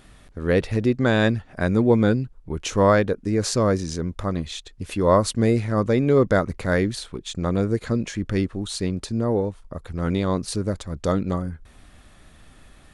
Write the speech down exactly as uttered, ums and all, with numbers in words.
The red-headed man and the woman were tried at the assizes and punished. If you ask me how they knew about the caves, which none of the country people seemed to know of, I can only answer that I don't know.